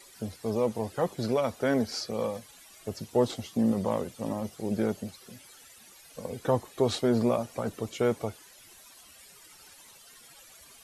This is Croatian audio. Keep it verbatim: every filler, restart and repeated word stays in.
To zapravo, kako izgleda tenis kad se počneš njime baviti onako u djetinjstvu? Kako to sve izgleda, taj početak?